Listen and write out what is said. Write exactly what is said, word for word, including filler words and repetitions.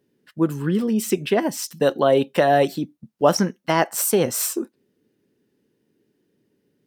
would really suggest that, like, uh, he wasn't that cis.